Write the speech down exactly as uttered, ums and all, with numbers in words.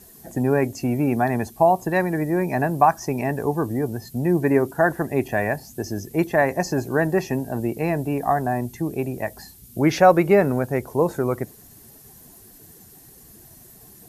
It's a Newegg T V. My name is Paul. Today I'm going to be doing an unboxing and overview of this new video card from H I S. This is H I S's rendition of the A M D R nine two eighty X. We shall begin with a closer look at